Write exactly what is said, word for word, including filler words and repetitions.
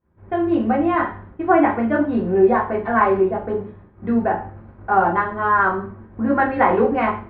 เจ้าหญิงปะเนี่ยพี่เฟิร์นอยากเป็นเจ้าหญิงหรืออยากเป็นอะไรหรืออยากเป็นดูแบบเอ่อนางงามคือมันมีหลายลุคไง